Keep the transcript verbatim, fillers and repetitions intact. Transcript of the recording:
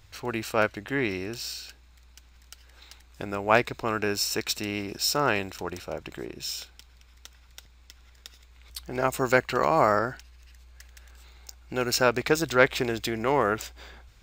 forty-five degrees, and the y component is sixty sine forty-five degrees. And now for vector r, notice how because the direction is due north,